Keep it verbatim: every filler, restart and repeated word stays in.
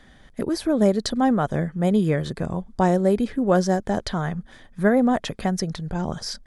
It was related to my mother, many years ago, by a lady who was at that time very much at Kensington Palace.